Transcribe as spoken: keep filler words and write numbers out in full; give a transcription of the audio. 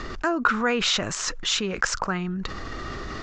"Oh, gracious!" she exclaimed.